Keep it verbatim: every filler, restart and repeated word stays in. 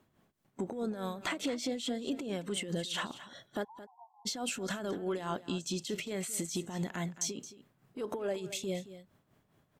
不过呢，太田先生一点也不觉得吵，反反消除他的无聊以及这片死寂般的安静。又过了一天，